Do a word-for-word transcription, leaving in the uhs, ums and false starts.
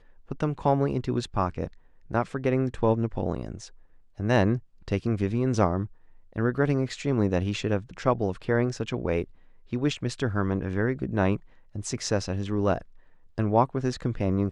put them calmly into his pocket, not forgetting the twelve napoleons, and then, taking Vivian's arm, and regretting extremely that he should have the trouble of carrying such a weight, he wished Mister Hermann a very good night and success at his roulette, and walked with his companion